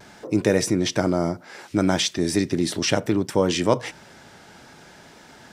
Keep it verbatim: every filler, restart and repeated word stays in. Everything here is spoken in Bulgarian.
интересни неща на, на нашите зрители и слушатели от твоя живот.